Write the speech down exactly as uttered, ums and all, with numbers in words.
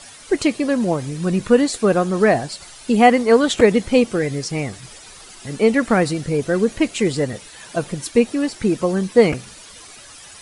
particular morning, when he put his foot on the rest, he had an illustrated paper in his hand, an enterprising paper with pictures in it of conspicuous people and things.